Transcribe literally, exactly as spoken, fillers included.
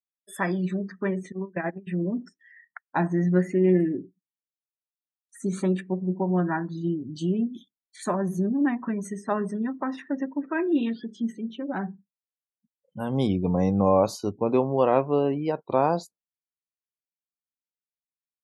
sair junto, conhecer lugares juntos. Às vezes você se sente um pouco incomodado de, de ir sozinho, né? Conhecer sozinho, eu posso te fazer companhia pra te incentivar. Amiga, mas nossa, quando eu morava aí atrás,